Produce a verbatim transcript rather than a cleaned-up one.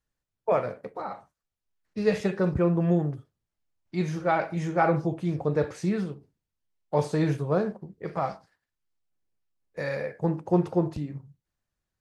Ora, epá, se quiseres ser campeão do mundo, ir jogar, e jogar um pouquinho quando é preciso, ou saíres do banco, epá, eh, conto, conto contigo.